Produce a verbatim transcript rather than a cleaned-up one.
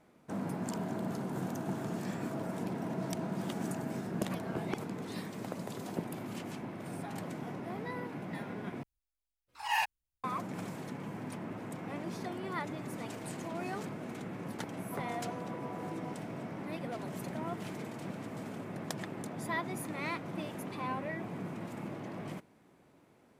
This mat takes powder.